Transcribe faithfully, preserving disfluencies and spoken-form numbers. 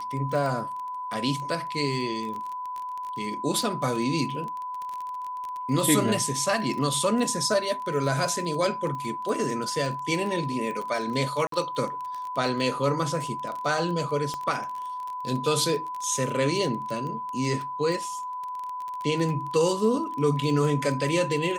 distintas aristas que, que usan para vivir, no sí, son claro. necesarias, no son necesarias, pero las hacen igual porque pueden, o sea, tienen el dinero para el mejor doctor, para el mejor masajista, para el mejor spa. Entonces se revientan y después tienen todo lo que nos encantaría tener